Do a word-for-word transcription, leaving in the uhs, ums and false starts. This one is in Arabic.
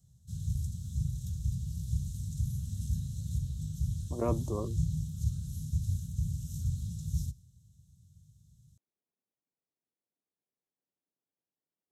بجد والله.